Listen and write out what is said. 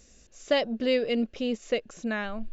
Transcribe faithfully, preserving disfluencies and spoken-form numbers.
Set blue in P six now.